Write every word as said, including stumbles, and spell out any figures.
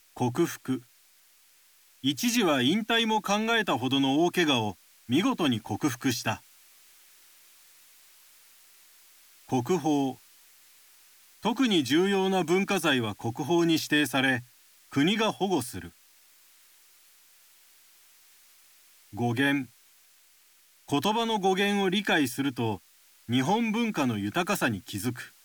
克服。一時は引退も考えたほどの大怪我を見事に克服した。国宝。特に重要な文化財は国宝に指定され、国が保護する。語源。言葉の語源を理解すると、日本文化の豊かさに気づく。